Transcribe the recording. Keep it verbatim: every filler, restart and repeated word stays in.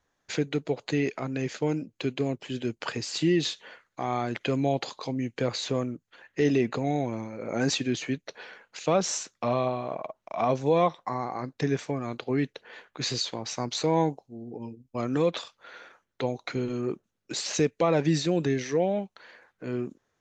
Le fait de porter un iPhone te donne plus de prestige, euh, il te montre comme une personne élégante, euh, ainsi de suite, face à, à avoir un, un téléphone Android, que ce soit un Samsung ou, ou un autre. Donc, euh, c'est pas la vision des gens. euh,